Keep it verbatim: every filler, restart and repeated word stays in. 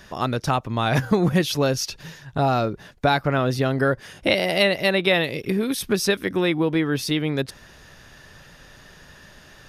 on the top of my wish list uh, back when I was younger. And, and again, who specifically will be receiving the... T-